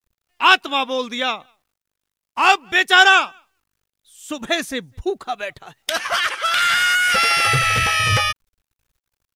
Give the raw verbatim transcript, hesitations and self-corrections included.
आत्मा बोल दिया, अब बेचारा सुबह से भूखा बैठा है।